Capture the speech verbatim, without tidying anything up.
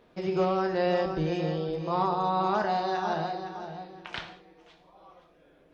گل بیمار